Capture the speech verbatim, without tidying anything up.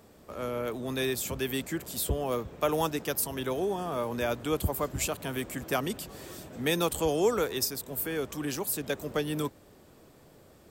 euh, où on est sur des véhicules qui sont euh, pas loin des quatre cent mille euros. Hein. On est à deux à trois fois plus cher qu'un véhicule thermique. Mais notre rôle, et c'est ce qu'on fait euh, tous les jours, c'est d'accompagner nos